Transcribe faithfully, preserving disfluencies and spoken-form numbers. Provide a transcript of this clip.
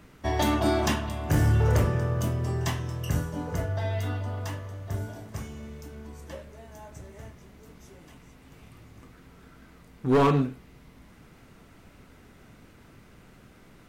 One